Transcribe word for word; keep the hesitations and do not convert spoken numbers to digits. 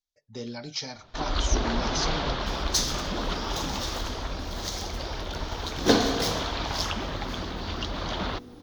della ricerca sulla salute.